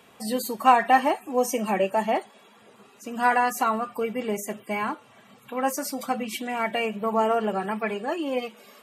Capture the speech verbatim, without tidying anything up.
जो सूखा आटा है वो सिंघाड़े का है। सिंघाड़ा सांवक कोई भी ले सकते हैं आप। थोड़ा सा सूखा बीच में आटा एक दो बार और लगाना पड़ेगा। ये